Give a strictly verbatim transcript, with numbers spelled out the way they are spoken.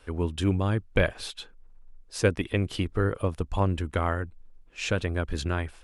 "I will do my best," said the innkeeper of the Pont du Gard, shutting up his knife.